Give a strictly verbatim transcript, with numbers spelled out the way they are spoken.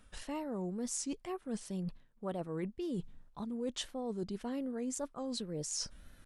Pharaoh must see everything, whatever it be, on which fall the divine rays of Osiris.